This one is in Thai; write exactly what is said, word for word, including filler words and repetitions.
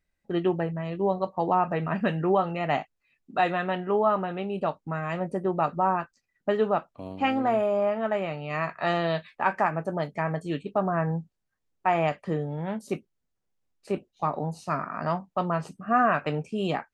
ฤดูใบไม้ร่วงก็เพราะว่าใบไม้มันร่วงเนี่ยแหละใบไม้มันร่วงมันไม่มีดอกไม้มันจะดูแบบว่ามันจะดูแบบอ๋อแห้งแล้งอะไรอย่างเงี้ยเออแต่อากาศมันจะเหมือนกันมันจะอยู่ที่ประมาณแปดถึงสิบสิบกว่าองศาเนาะประมาณสิบห้าเต็มที่อ่ะ